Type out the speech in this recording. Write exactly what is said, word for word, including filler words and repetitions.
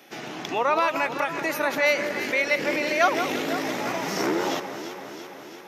Mura mag nagpractice ra si Pili Pemilio.